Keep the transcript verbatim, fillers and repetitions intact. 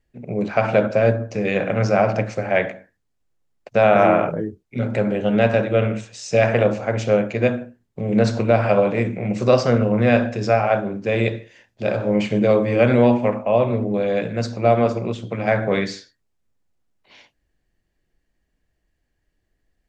والحفلة بتاعت أنا زعلتك في حاجة ده ايوه ايوه. كان بيغنيها تقريبا في الساحل أو في حاجة شبه كده، والناس كلها حواليه، والمفروض أصلا الأغنية تزعل وتضايق. لا هو مش متضايق، هو بيغني وهو فرحان، والناس كلها عمالة ترقص وكل حاجة كويسة.